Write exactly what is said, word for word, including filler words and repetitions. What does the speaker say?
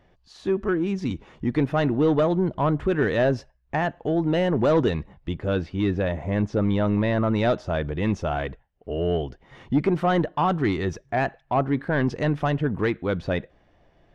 Super easy. You can find Will Weldon on Twitter as at Old Man Weldon, because he is a handsome young man on the outside, but inside, old. You can find Audrey as at Audrey Kearns and find her great website